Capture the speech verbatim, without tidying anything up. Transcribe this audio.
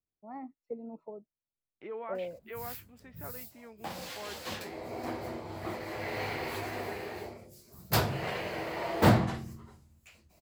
não é? Se ele não for... Eu acho, é... eu acho, não sei se a lei tem algum suporte para isso.